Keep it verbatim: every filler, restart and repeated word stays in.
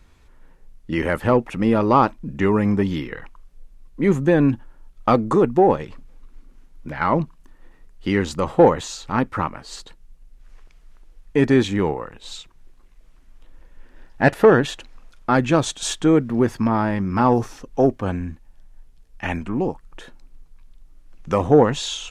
You have helped me a lot during the year. You've been a good boy. Now, here's the horse I promised. It is yours." At first, I just stood with my mouth open and looked. The horse